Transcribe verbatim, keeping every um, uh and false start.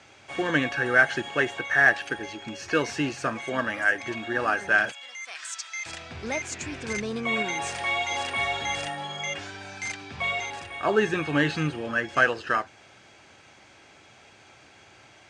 forming until you actually place the patch, because you can still see some forming. I didn't realize that. Let's treat the remaining wounds. All these inflammations will make vitals drop.